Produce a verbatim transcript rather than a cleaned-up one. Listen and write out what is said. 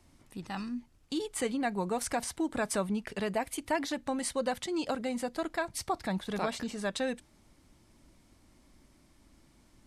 Witam. I Celina Głogowska, współpracownik redakcji, także pomysłodawczyni, organizatorka spotkań, które tak. właśnie się zaczęły.